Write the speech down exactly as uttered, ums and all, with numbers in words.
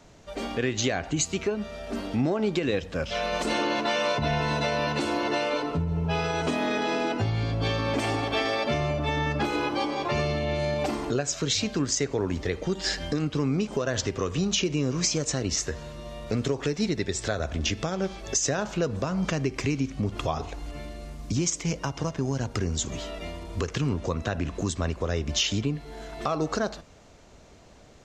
Regia artistică Moni Gelerter. La sfârșitul secolului trecut, într-un mic oraș de provincie din Rusia țaristă, într-o clădire de pe strada principală, se află banca de credit mutual. Este aproape ora prânzului. Bătrânul contabil Cuzma Nicolaevici Șirin a lucrat